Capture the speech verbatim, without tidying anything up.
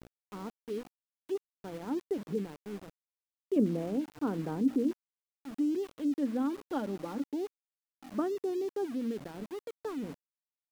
आपके इस बयान से भिनाता है कि मैं खानदान के ज़ेरे इंतजाम कारोबार को बंद करने का जिम्मेदार हो सकता हूँ।